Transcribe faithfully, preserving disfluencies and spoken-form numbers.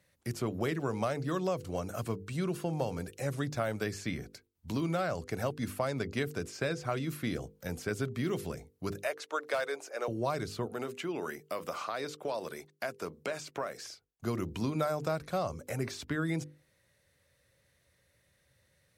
It's a way to remind your loved one of a beautiful moment every time they see it. Blue Nile can help you find the gift that says how you feel and says it beautifully with expert guidance and a wide assortment of jewelry of the highest quality at the best price. Go to Blue Nile dot com and experience